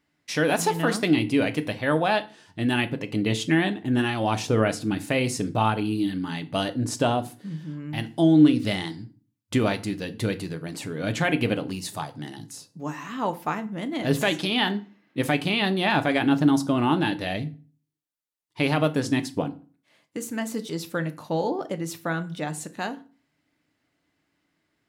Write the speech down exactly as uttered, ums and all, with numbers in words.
Sure, that's the know? first thing I do. I get the hair wet, and then I put the conditioner in, and then I wash the rest of my face and body and my butt and stuff. Mm-hmm. And only then do I do the do I do the rinse-a-roo. I try to give it at least five minutes. Wow, five minutes. If I can. If I can, yeah, if I got nothing else going on that day. Hey, how about this next one? This message is for Nicole. It is from Jessica.